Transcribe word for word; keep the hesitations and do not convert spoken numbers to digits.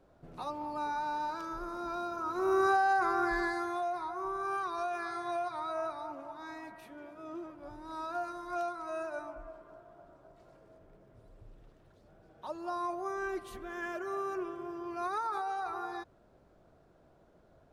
Allahu Ekber.